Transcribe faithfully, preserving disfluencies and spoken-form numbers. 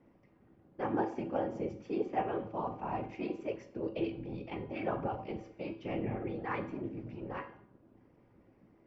Number sequence is T seven four five three six two eight B and date of birth is fifth January nineteen fifty-nine.